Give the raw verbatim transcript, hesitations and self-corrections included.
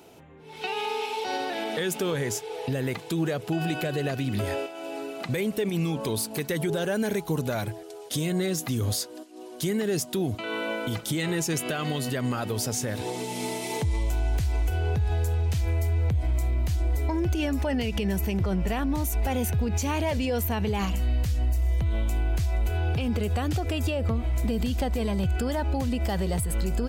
Esto es la lectura pública de la Biblia. veinte minutos que te ayudarán a recordar quién es Dios, quién eres tú y quiénes estamos llamados a ser. Un tiempo en el que nos encontramos para escuchar a Dios hablar. Entre tanto que llego, dedícate a la lectura pública de las Escrituras.